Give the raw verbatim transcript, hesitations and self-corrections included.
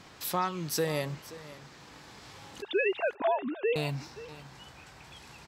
Fernsehen.